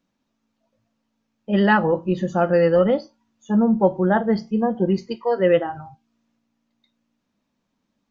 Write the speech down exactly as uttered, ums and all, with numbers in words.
El lago y sus alrededores son un popular destino turístico de verano.